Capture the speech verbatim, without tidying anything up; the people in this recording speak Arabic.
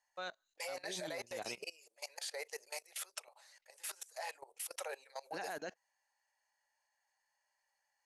ما هي النشأة العدلة يعني دي ايه؟ ما هي النشأة العدلة دي، ما هي دي الفطرة، ما هي دي فطرة اهله، الفطرة اللي موجودة. لا ده